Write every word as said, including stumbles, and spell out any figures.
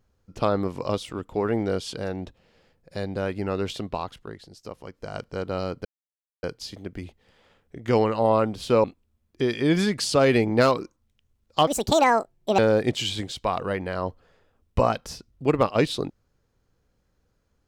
time of us recording this, and and uh, you know, there's some box breaks and stuff like that that uh, that, that seem to be going on. So it, it is exciting. Now, obviously, Kano in an interesting spot right now, but what about Iceland?